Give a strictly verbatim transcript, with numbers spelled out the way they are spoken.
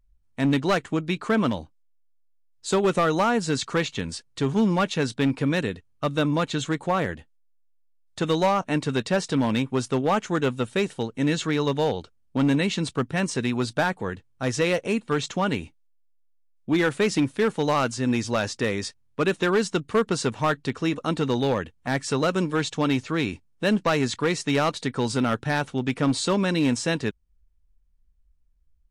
and neglect would be criminal. So with our lives as Christians, to whom much has been committed, of them much is required. To the law and to the testimony was the watchword of the faithful in Israel of old, when the nation's propensity was backward, Isaiah eight verse twenty. We are facing fearful odds in these last days, but if there is the purpose of heart to cleave unto the Lord, Acts eleven verse twenty-three, then by His grace the obstacles in our path will become so many incentive